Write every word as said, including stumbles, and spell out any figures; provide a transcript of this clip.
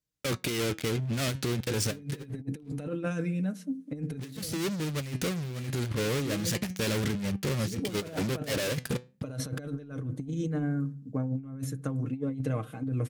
Ok, ok. No, estuvo interesante. ¿Te, te- te gustaron las adivinanzas? Entretenido. Sí, muy bonito, muy bonito el juego. Ya me Sí, sacaste del aburrimiento, sí, así pues que para, te para, agradezco. para sacar de la rutina, cuando uno a veces está aburrido ahí trabajando en la